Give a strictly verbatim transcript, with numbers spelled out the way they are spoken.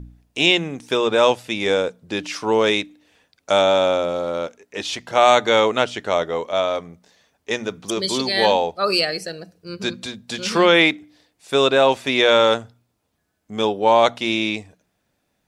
in Philadelphia, Detroit, uh, Chicago, not Chicago, um, in the Blue, blue Wall. Oh, yeah, you said mm-hmm. D- D- Detroit, mm-hmm. Philadelphia, Milwaukee,